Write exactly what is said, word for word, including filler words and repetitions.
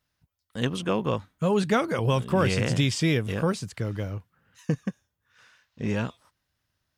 It was go-go. Oh, it was go-go. Well, of course. Yeah. It's D C. Of yeah. course it's go-go. Yeah.